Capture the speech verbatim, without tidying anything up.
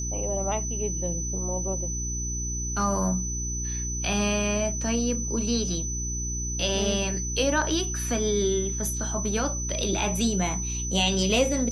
ايوه انا معاكي جدا في الموضوع ده. اه. آه، طيب قوليلي، مم. آه ايه رأيك في ال- في الصحوبيات القديمة؟ يعني لازم